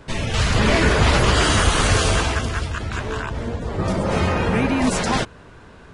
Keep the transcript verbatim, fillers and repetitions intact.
Radiant's top